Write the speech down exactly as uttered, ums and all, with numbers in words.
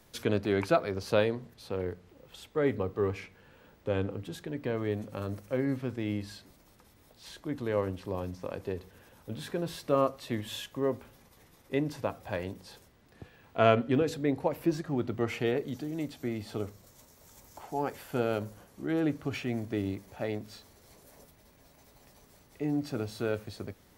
Just going to do exactly the same. So I've sprayed my brush, then I'm just going to go in and over these squiggly orange lines that I did, I'm just going to start to scrub into that paint. Um, you'll notice I'm being quite physical with the brush here. You do need to be sort of quite firm, really pushing the paint into the surface of the